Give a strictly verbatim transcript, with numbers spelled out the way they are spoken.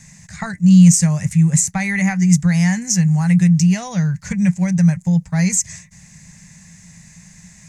Cartney. So if you aspire to have these brands and want a good deal or couldn't afford them at full price,